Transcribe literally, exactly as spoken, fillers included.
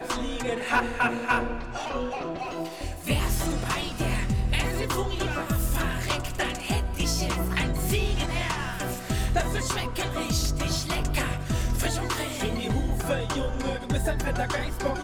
Fliegen, ha, ha, ha. Wärst du bei der Erfindung lieber verreckt, dann hätte ich jetzt ein Ziegenherz. Dafür schmecken richtig lecker. Fisch und Grill in die Hufe, Junge, du bist ein fetter Geistbock.